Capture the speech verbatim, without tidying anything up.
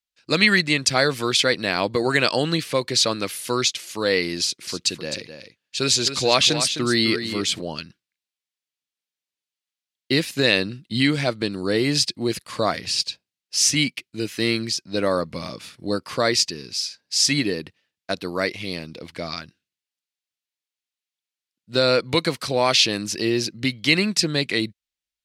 Let me read the entire verse right now, but we're going to only focus on the first phrase for today. For today. So this is so this Colossians, is Colossians three, three, verse one. If then you have been raised with Christ, seek the things that are above, where Christ is, seated at the right hand of God. The book of Colossians is beginning to make a